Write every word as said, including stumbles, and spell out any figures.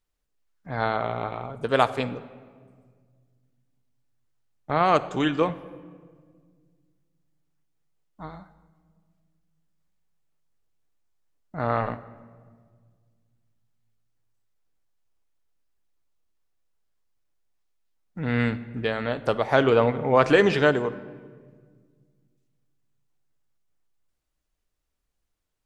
آه ده بيلعب فين ده؟ اه الطويل ده. اه, آه. امم ده ما- طب حلو ده، ممكن وهتلاقيه مش غالي برضه.